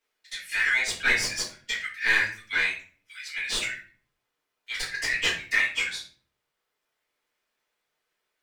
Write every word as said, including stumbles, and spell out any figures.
to various places to prepare the way for his ministry, but potentially dangerous.